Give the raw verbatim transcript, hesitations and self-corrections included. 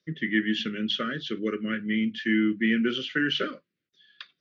to give you some insights of what it might mean to be in business for yourself.